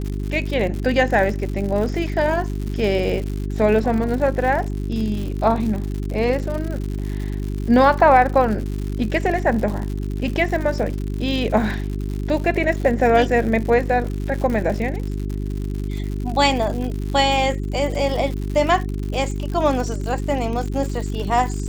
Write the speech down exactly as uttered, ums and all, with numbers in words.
¿Qué quieren? Tú ya sabes que tengo dos hijas, que solo somos nosotras y, ay no, es un no acabar con, ¿y qué se les antoja? ¿Y qué hacemos hoy? Y, ay, ¿tú qué tienes pensado sí. hacer? ¿Me puedes dar recomendaciones? Bueno, pues el, el tema es que como nosotras tenemos nuestras hijas